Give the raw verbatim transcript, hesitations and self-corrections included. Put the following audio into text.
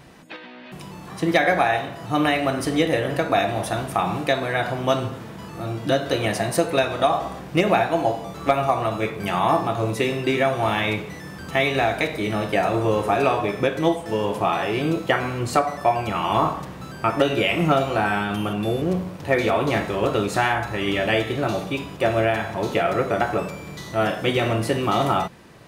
Xin chào các bạn, hôm nay mình xin giới thiệu đến các bạn một sản phẩm camera thông minh đến từ nhà sản xuất Level. Nếu bạn có một văn phòng làm việc nhỏ mà thường xuyên đi ra ngoài, hay là các chị nội trợ vừa phải lo việc bếp núc vừa phải chăm sóc con nhỏ, hoặc đơn giản hơn là mình muốn theo dõi nhà cửa từ xa, thì đây chính là một chiếc camera hỗ trợ rất là đắc lực. Rồi bây giờ mình xin mở hộp.